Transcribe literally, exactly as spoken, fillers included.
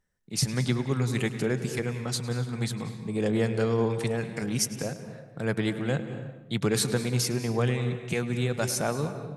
Y si no me equivoco, los directores dijeron más o menos lo mismo, de que le habían dado un final realista a la película, y por eso también hicieron igual en qué habría pasado